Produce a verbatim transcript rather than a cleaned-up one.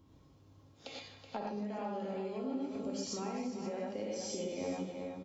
Адмиралы района, восьмая-девятая серия.